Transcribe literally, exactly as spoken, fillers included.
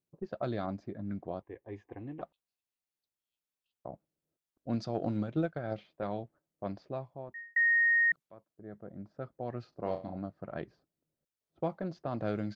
Diese alliansie in Ngwate eis dringende ons sal onmiddellike herstel van slaggate, padstrepe en sigbare straatname vereis. Swak instandhoudings